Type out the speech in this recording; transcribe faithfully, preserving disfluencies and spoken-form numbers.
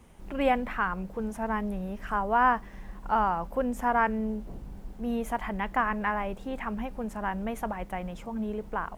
เรียนถามคุณสรัญอย่างนี้ค่ะว่าคุณสรัญมีสถานการณ์อะไรที่ทำให้คุณสรัญไม่สบายใจในช่วงนี้หรือเปล่า